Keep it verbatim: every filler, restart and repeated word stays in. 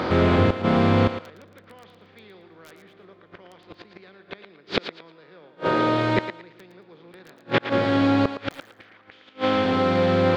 I looked across the field where I used to look across and see the entertainment sitting on the hill. The only thing that was lit up.